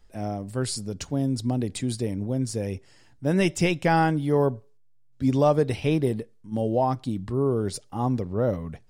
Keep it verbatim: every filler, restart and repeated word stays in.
uh, versus the Twins Monday, Tuesday, and Wednesday. Then they take on your beloved, hated Milwaukee Brewers on the road.